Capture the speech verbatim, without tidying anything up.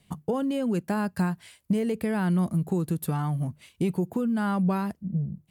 ọ na-eweta aka n'elekere anọ nke ụtụtụ ahụ ikuku na-agba